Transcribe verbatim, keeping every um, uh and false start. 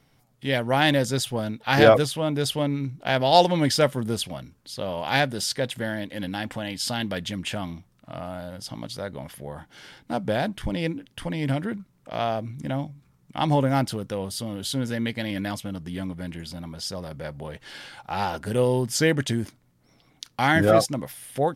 Yeah, Ryan has this one. I have yep. this one, this one. I have all of them except for this one. So I have this sketch variant in a nine point eight signed by Jim Chung. Uh, that's how much is that going for? Not bad, twenty-eight hundred. Um, you know, I'm holding on to it, though. So as soon as they make any announcement of the Young Avengers, then I'm going to sell that bad boy. Ah, good old Sabretooth. Iron yep. Fist number fourteen.